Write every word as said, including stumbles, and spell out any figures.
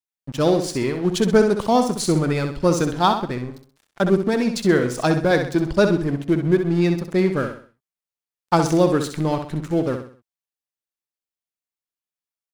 Jealousy, which had been the cause of so many unpleasant happenings, and with many tears I begged and pled with him to admit me into favor, as lovers cannot control their